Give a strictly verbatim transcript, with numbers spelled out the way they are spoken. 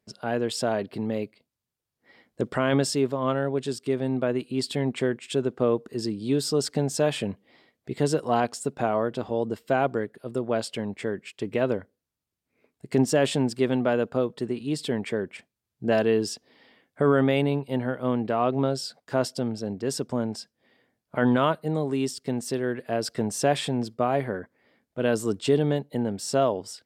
either side can make. The primacy of honor which is given by the Eastern Church to the Pope is a useless concession because it lacks the power to hold the fabric of the Western Church together. The concessions given by the Pope to the Eastern Church, that is, her remaining in her own dogmas, customs, and disciplines, are not in the least considered as concessions by her, but as legitimate in themselves,